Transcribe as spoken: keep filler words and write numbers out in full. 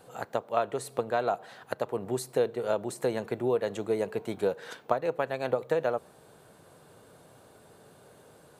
atau uh, dos penggalak ataupun booster uh, booster yang kedua dan juga yang ketiga. Pada pandangan doktor, dalam